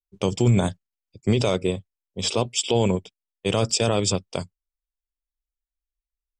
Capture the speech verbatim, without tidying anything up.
tuttav tunne, et midagi, mis laps loonud, ei raatsi ära visata.